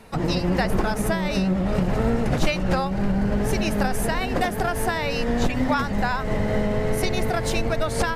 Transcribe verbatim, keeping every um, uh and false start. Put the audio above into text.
In destra sei, cento, sinistra sei, destra sei, cinquanta, sinistra cinque, dorsale.